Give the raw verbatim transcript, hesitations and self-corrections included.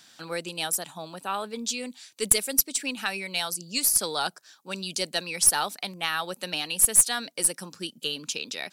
Unworthy Nails at Home with Olive and June, the difference between how your nails used to look when you did them yourself and now with the Mani system is a complete game changer.